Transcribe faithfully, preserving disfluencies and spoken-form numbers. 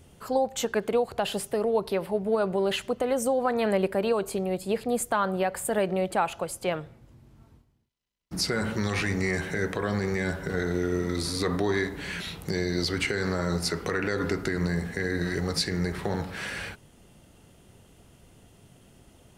Хлопчики трьох та шести років. Обоє були шпиталізовані. Лікарі оцінюють їхній стан як середньої тяжкості. Це множинні поранення, забої, звичайно, це переляк дитини, емоційний фон.